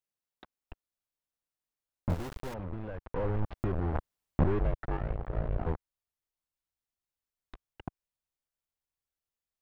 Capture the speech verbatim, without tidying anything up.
This one be like orange table. Way like